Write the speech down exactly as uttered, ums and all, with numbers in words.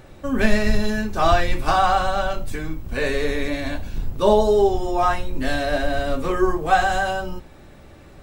Rent I've had to pay, though I never went.